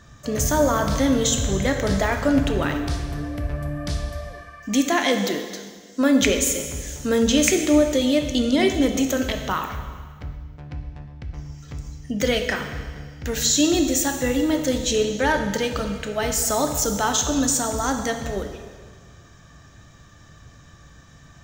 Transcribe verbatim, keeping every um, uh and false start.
në sallatë dhe mish pule për darkën tuaj. Dita e dytë, mëngjesi. Mëngjesi duhet të jetë i njëjtë me ditën e parë. Dreka. Përfshini disa perime të gjelbra drekën tuaj sot së bashku me sallatë dhe pulë.